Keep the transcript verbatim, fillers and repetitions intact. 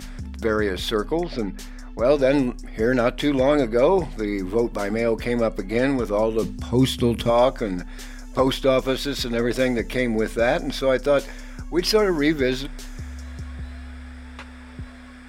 various circles. And well, then here not too long ago, the vote by mail came up again with all the postal talk and post offices and everything that came with that. And so I thought we'd sort of revisit